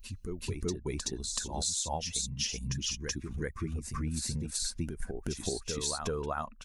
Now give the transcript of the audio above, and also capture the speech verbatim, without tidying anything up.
Keeper waited, Keeper waited till the sobs changed to regular breathing, breathing of sleep before, before she stole out.